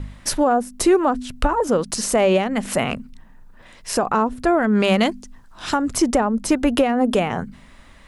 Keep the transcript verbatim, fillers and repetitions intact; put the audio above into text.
It was too much puzzle to say anything. So after a minute, Humpty Dumpty began again.